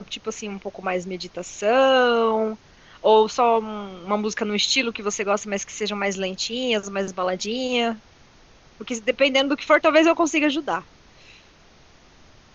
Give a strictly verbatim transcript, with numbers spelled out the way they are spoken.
tipo assim, um pouco mais meditação? Ou só uma música no estilo que você gosta, mas que sejam mais lentinhas, mais baladinha? Porque dependendo do que for, talvez eu consiga ajudar.